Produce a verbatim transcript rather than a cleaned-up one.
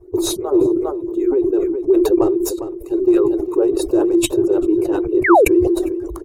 Snow, snow during the winter months can deal great damage to the pecan industry.